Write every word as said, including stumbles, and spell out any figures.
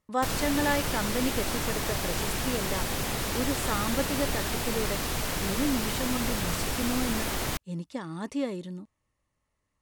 വർഷങ്ങളായി കമ്പനി കെട്ടിപ്പടുത്ത പ്രശസ്തിയെല്ലാം ഒരു സാമ്പത്തിക തട്ടിപ്പിലൂടെ ഒരു നിമിഷം കൊണ്ട് നശിക്കുമോ എന്ന് എനിക്ക് ആധിയായിരുന്നു.